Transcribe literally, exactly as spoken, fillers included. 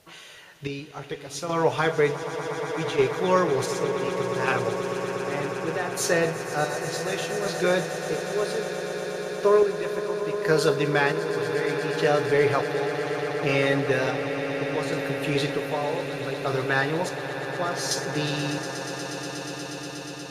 The Arctic Accelero Hybrid V G A core will still be compatible. And with that said, uh, installation was good. It wasn't totally difficult because of the manual. It was very detailed, very helpful, and uh, it wasn't confusing to follow like other manuals. Plus, the